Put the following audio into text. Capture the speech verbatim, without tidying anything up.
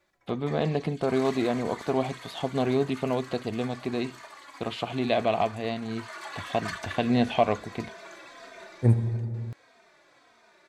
فبما انك انت رياضي يعني واكتر واحد في اصحابنا رياضي، فانا قلت اكلمك كده ايه ترشح لي لعبة العبها يعني ايه تخل... تخليني اتحرك وكده. انت